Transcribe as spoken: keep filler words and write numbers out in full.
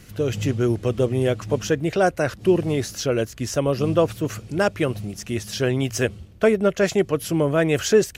W Tości był, podobnie jak w poprzednich latach, turniej strzelecki samorządowców na Piątnickiej Strzelnicy. To jednocześnie podsumowanie wszystkich